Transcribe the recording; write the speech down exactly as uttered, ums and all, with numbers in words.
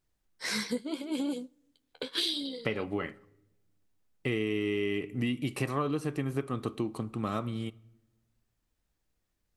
Pero bueno. Eh, ¿y, y qué roles tienes de pronto tú con tu mami?